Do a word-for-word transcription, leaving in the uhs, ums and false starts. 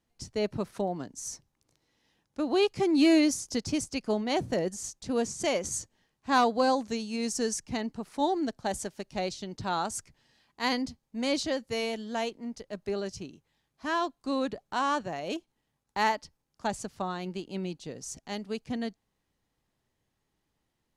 their performance. But we can use statistical methods to assess how well the users can perform the classification task and measure their latent ability. How good are they at classifying the images? And we can